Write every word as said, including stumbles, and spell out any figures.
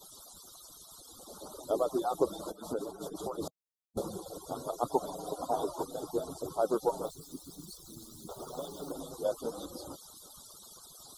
How about the Aquaman that just said twenty Aquaman has high performance. That's what it means.